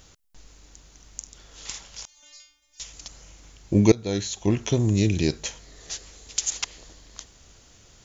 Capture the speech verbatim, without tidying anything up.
угадай сколько мне лет